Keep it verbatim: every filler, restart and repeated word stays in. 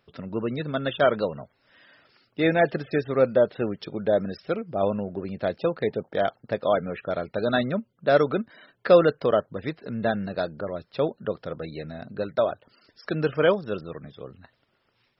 ጉብኝት መነሻ አድርገው ነው። የዩናይትድ ስቴትስ ረዳት ውጭ ጉዳይ ሚኒስትር በአሁኑ ጉብኝታቸው ከኢትዮጵያ ተቃዋሚዎች ጋር አልተገናኙም። ዳሩ ግን ከሁለት ወራት በፊት እንዳነጋገሯቸው ዶክተር በየነ ገልጠዋል። እስክንድር ፍሬው ዝርዝሩን ይዞልናል።